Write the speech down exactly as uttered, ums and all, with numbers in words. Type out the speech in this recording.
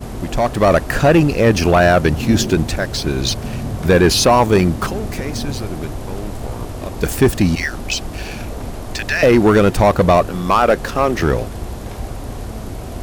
We talked about a cutting-edge lab in Houston, Texas that is solving cold cases that have been cold for up to fifty years. Today we're going to talk about mitochondrial